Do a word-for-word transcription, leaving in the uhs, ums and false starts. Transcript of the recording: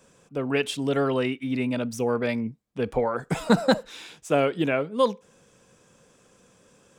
the rich literally eating and absorbing the poor. So, you know, a little